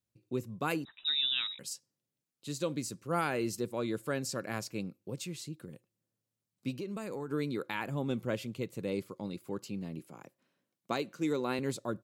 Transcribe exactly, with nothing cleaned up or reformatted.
with Byte. Just don't be surprised if all your friends start asking, what's your secret? Begin by ordering your at-home impression kit today for only fourteen ninety-five dollars. Byte Clear aligners are